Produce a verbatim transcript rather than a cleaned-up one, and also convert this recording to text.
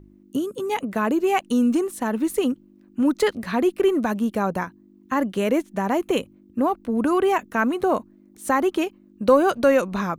ᱤᱧ ᱤᱧᱟᱹᱜ ᱜᱟᱹᱰᱤ ᱨᱮᱭᱟᱜ ᱤᱧᱡᱤᱱ ᱥᱟᱨᱵᱷᱤᱥᱤᱝ ᱢᱩᱪᱟᱹᱫ ᱜᱷᱟᱹᱲᱤᱠ ᱨᱮᱧ ᱵᱟᱹᱜᱤ ᱠᱟᱣᱫᱟ, ᱟᱨ ᱜᱮᱨᱮᱡ ᱫᱟᱨᱟᱭᱛᱮ ᱱᱚᱶᱟ ᱯᱩᱨᱟᱹᱣ ᱨᱮᱭᱟᱜ ᱠᱟᱹᱢᱤ ᱫᱚ ᱥᱟᱹᱨᱤᱜᱮ ᱫᱚᱭᱚᱜ ᱫᱚᱭᱚᱜ ᱵᱷᱟᱵ ᱾